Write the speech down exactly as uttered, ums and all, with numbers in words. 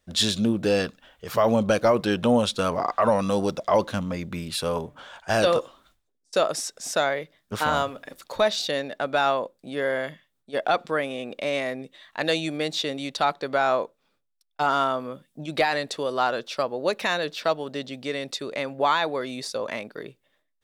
just knew that if I went back out there doing stuff, I, I don't know what the outcome may be. So I had so, to. So sorry. Um, question about your your upbringing, and I know you mentioned you talked about um, you got into a lot of trouble. What kind of trouble did you get into, and why were you so angry?